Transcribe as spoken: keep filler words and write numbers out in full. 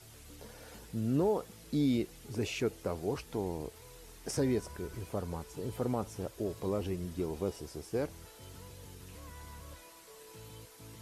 но и за счет того, что советская информация, информация о положении дел в СССР